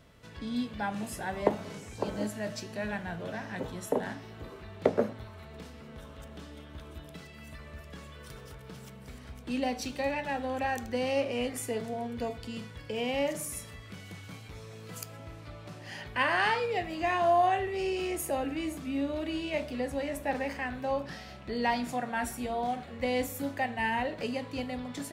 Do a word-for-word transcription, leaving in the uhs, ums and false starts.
Y vamos a ver quién es la chica ganadora. Aquí está. Y la chica ganadora del segundo kit es... ¡Ay, mi amiga Olvis! Olvis Beauty. Aquí les voy a estar dejando la información de su canal. Ella tiene muchos